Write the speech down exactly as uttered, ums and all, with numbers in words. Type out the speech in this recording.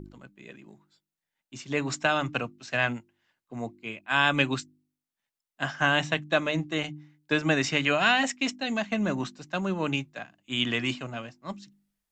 cuando me pedía dibujos. Y sí le gustaban, pero pues eran como que, ah, me gusta. Ajá, exactamente. Entonces me decía yo, ah, es que esta imagen me gustó, está muy bonita. Y le dije una vez, no, pues,